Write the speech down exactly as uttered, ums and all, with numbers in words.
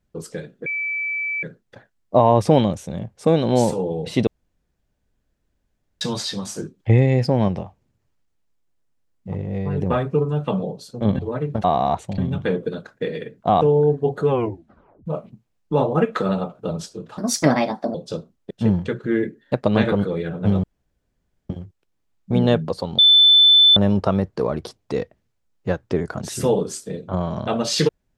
気をつけないと。絶対ああ、そうなんですね。そういうのもそう、指導。しますします。へえ、そうなんだ。ええ、でも、バイトの中も、そんなにうん。割ああ、そうとになんだ。仲良くなくて、あ、と僕は、まあ、まあ悪くはなかったんですけど、楽しくはないなって思っちゃって、結うん。局、やっぱなんか、長くはやらなうん。かった。うん。みんなやっぱうん。その、金のためって割り切ってやってる感じ。そうですね。あああ、まあ仕事